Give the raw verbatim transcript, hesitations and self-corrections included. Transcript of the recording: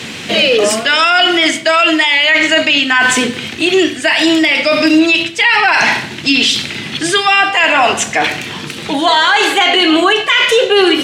Zdolny, zdolny, jak sobie inaczej. In, za innego bym nie chciała iść. Złota rączka. Oj, żeby mój taki był